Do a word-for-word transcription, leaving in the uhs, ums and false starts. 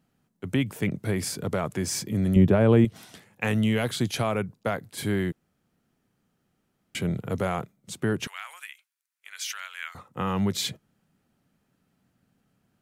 a big think piece about this in the New Daily, and you actually charted back to about spirituality in Australia, um, which